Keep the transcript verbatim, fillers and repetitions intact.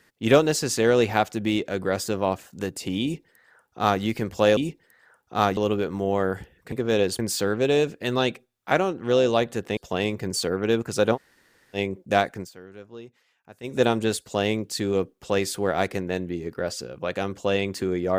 You don't necessarily have to be aggressive off the tee. Uh, you can play uh, a little bit more, think of it as conservative. And like, I don't really like to think playing conservative because I don't think that conservatively. I think that I'm just playing to a place where I can then be aggressive. Like I'm playing to a yard